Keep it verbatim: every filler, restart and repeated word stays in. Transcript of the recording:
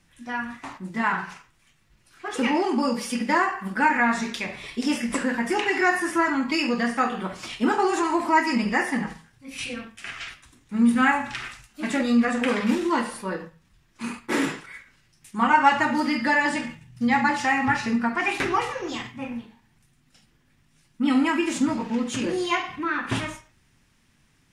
Да. Да. Вот чтобы я... он был всегда в гаражике. И если ты хотел поиграться со слаймом, ты его достал туда. И мы положим его в холодильник, да, сына? Зачем? Ну, не знаю. А что, они не даже голые? Не влазит слайм. Маловато будет гаражик. У меня большая машинка. Подожди, можно мне? Дай мне. Не, у меня, видишь, много получилось. Нет, мам, сейчас...